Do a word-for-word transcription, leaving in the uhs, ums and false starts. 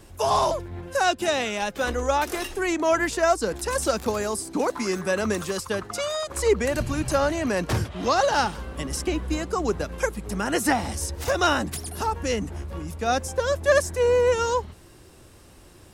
Full! Okay, I found a rocket, three mortar shells, a Tesla coil, scorpion venom, and just a teensy bit of plutonium, and voila! An escape vehicle with the perfect amount of zazz. Come on, hop in. We've got stuff to steal.